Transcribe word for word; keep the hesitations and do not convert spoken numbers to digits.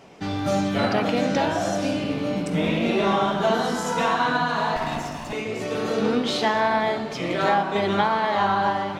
But I can just see on the sky, moonshine, teardrop in my eye.